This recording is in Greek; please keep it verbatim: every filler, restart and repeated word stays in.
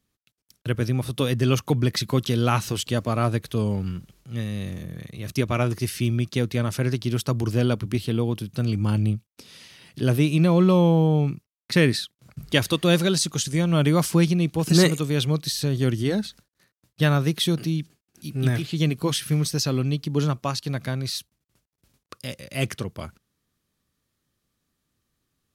ρε παιδί μου, αυτό το εντελώς κομπλεξικό και λάθος και απαράδεκτο, ε, αυτή η απαράδεκτη φήμη, και ότι αναφέρεται κυρίως στα μπουρδέλα που υπήρχε λόγω του ότι ήταν λιμάνι. Δηλαδή είναι όλο, ξέρεις, και αυτό το έβγαλε στις είκοσι δύο Ιανουαρίου αφού έγινε υπόθεση ναι. με το βιασμό της Γεωργίας, για να δείξει ότι ναι. υπήρχε γενικώς η φήμη στη Θεσσαλονίκη, μπορείς να πας και να κάνεις ε, έκτροπα.